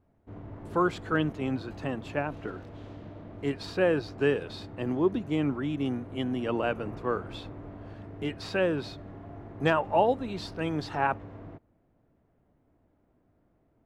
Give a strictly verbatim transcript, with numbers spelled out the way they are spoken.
First Corinthians, the tenth chapter, it says this, and we'll begin reading in the eleventh verse. It says, now all these things happen